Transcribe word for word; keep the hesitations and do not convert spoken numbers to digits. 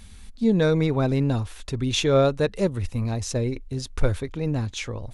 You know me well enough to be sure that everything I say is perfectly natural.